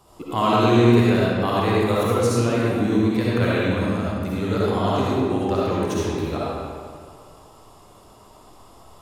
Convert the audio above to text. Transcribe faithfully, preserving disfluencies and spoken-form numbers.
ആളുകളിലേക്ക് അവരെ റഫറൻസുകളായി ഉപയോഗിക്കാൻ കഴിയുമെന്ന് നിങ്ങളുടെ ആദ്യ ഉപഭോക്താക്കളോട് ചോദിക്കുക.